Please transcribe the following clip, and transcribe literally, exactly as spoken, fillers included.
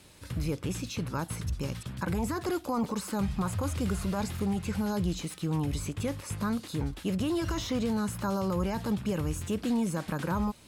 две тысячи двадцать пять. Организаторы конкурса – Московский государственный технологический университет «Станкин». Евгения Каширина стала лауреатом первой степени за программу